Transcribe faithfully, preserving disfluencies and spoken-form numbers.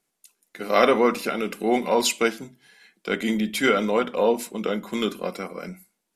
Gerade wollte ich eine Drohung aussprechen, da ging die Tür erneut auf und ein Kunde trat herein.